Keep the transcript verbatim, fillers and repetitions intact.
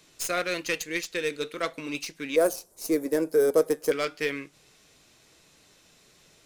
țară în ceea ce privește legătura cu municipiul Iași și, evident, toate celelalte